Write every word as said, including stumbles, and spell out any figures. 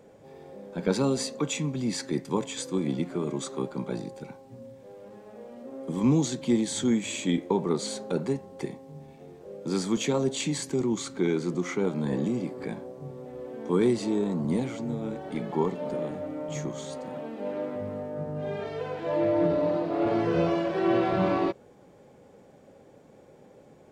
оказалась очень близкой творчеству великого русского композитора. В музыке, рисующей образ Одетты, зазвучала чисто русская задушевная лирика, поэзия нежного и гордого чувства.